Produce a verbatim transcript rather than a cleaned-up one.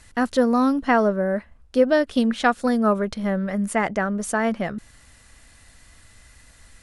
After long palaver, Gibba came shuffling over to him and sat down beside him.